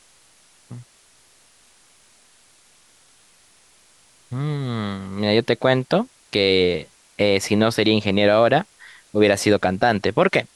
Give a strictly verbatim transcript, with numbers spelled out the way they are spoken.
Mm, mira, yo te cuento que eh, si no sería ingeniero ahora, hubiera sido cantante. ¿Por qué?